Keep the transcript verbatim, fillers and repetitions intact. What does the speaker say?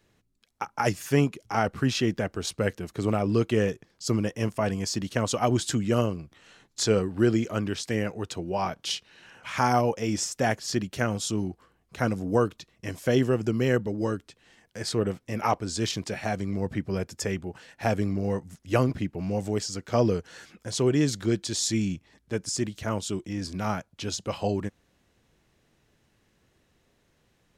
I think I appreciate that perspective, because when I look at some of the infighting in city council, I was too young to really understand or to watch how a stacked city council kind of worked in favor of the mayor, but worked as sort of in opposition to having more people at the table, having more young people, more voices of color. And so it is good to see that the city council is not just beholden